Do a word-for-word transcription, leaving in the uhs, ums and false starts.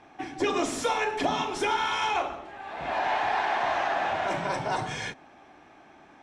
till the sun comes up.